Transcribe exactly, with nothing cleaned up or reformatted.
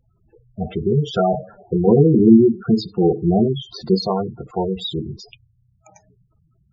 After doing so, the Moreland Union principal managed to disarm the foreign students.